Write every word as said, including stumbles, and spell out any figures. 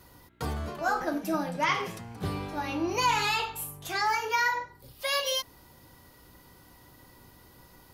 Welcome to our next, to our next challenge